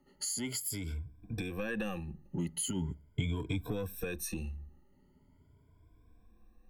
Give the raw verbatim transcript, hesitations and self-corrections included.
sixty divide am with two, e go equal thirty.